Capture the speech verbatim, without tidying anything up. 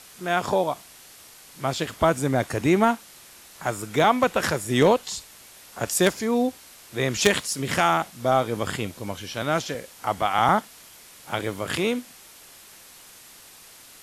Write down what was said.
מאחורה. מה שאכפת זה מהקדימה, אז גם בתחזיות הצפי הוא להמשך צמיחה ברווחים. כלומר ששנה הבאה הרווחים